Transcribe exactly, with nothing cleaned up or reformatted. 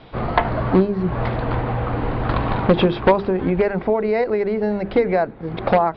Easy. But you're supposed to, you get in forty-eight, look at Ethan and the kid got the clock.